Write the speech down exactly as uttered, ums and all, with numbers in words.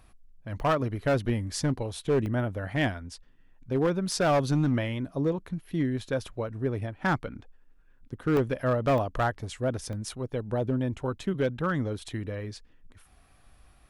and partly because, being simple, sturdy men of their hands, they were themselves in the main a little confused as to what really had happened. The crew of the Arabella practiced reticence with their brethren in Tortuga during those two days